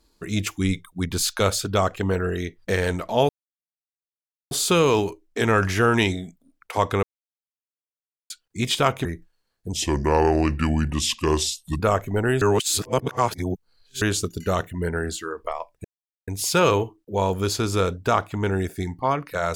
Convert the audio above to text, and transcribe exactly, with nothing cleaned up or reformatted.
Each week we discuss a documentary, and also in our journey talking about each documentary. And so not only do we discuss the documentaries, there was series that the documentaries are about. And so while this is a documentary themed podcast,